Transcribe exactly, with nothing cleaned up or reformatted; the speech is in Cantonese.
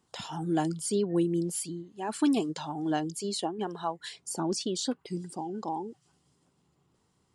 唐良智會面時也歡迎唐良智上任後首次率團訪港